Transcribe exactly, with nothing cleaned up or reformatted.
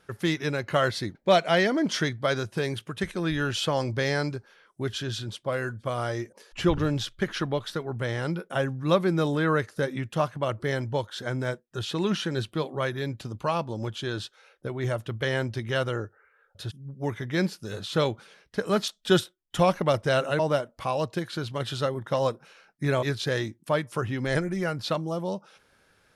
feet in a car seat. But I am intrigued by the things, particularly your song Banned, which is inspired by children's picture books that were banned. I love in the lyric that you talk about banned books and that the solution is built right into the problem, which is that we have to band together to work against this. So t- let's just talk about that. I call that politics as much as I would call it, you know, it's a fight for humanity on some level.